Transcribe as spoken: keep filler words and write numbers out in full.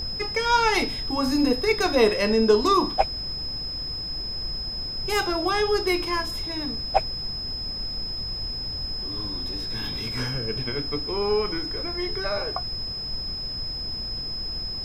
guy who was in the thick of it and in the loop. Yeah, but why would they cast him? Ooh, this is gonna be good. Ooh, this is gonna be good.